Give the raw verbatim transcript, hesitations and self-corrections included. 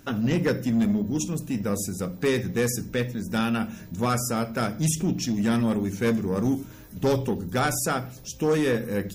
Negativne mogućnosti da se za pet, deset, petnaest dana, dva sata isključi u januaru i februaru dotok gasa, što je